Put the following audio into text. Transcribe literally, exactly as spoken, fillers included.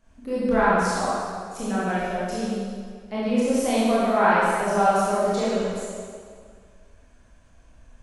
Good brown stock, see number thirteen, and use the same for the rice as well as for the giblets.